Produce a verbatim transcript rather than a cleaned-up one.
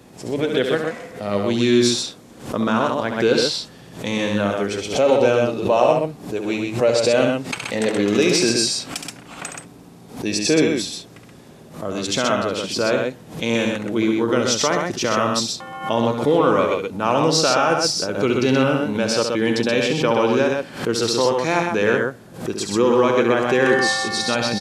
It's a little bit different. Uh, we use a mallet like this, and uh, there's a pedal down at the bottom that we press down, and it releases these tubes, or these chimes I should say, and we, we're going to strike the chimes on the corner of it, not on the sides. I put a dent on it and mess up your intonation. Don't want to do that. There's this little cap there that's real rugged right there. It's, it's nice and